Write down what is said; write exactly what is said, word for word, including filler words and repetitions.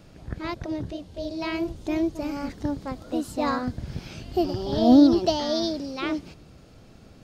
Här kommer Pippi Långstrump, så här kommer faktiskt jag. Det är inte illa.